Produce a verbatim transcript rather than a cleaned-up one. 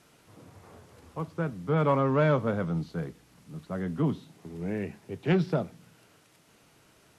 What's that bird on a rail, for heaven's sake? Looks like a goose. Oui, it is, sir.